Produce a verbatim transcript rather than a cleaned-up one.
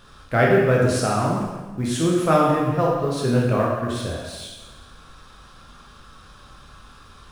Guided by the sound, we soon found him helpless in a dark recess.